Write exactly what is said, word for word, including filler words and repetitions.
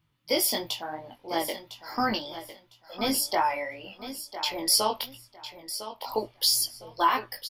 This in turn led Hurney, in his diary, to insult Pope's lack